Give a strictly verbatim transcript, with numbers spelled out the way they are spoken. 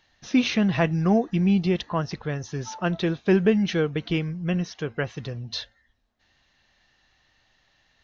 The decision had no immediate consequences until Filbinger became minister-president.